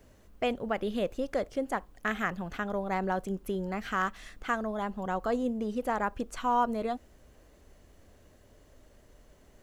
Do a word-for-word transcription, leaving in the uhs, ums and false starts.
เป็นอุบัติเหตุที่เกิดขึ้นจากอาหารของทางโรงแรมเราจริงๆนะคะทางโรงแรมของเราก็ยินดีที่จะรับผิดชอบในเรื่อง